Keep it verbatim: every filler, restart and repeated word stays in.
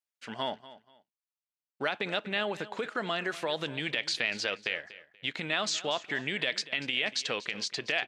from home. Wrapping up now with a quick reminder for all the Nudex fans out there. You can now swap your Nudex N D X tokens to D E